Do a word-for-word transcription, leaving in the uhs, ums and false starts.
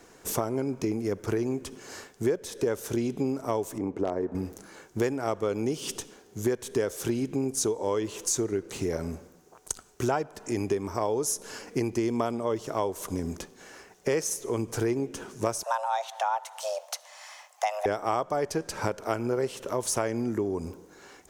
Fangen, den ihr bringt, wird der Frieden auf ihm bleiben. Wenn aber nicht, wird der Frieden zu euch zurückkehren. Bleibt in dem Haus, in dem man euch aufnimmt. Esst und trinkt, was man euch dort gibt. Denn wer arbeitet, hat Anrecht auf seinen Lohn.